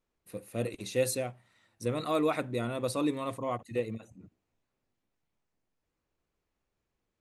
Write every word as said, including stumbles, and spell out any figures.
ف- فرق شاسع. زمان اه الواحد يعني انا بصلي من وانا في رابعه ابتدائي مثلا.